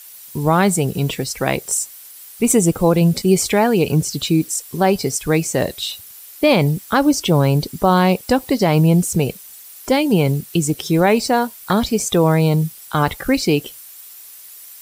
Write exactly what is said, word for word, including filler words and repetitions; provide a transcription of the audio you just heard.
rising interest rates. This is according to the Australia Institute's latest research. Then I was joined by Doctor Damien Smith. Damien is a curator, art historian, art critic,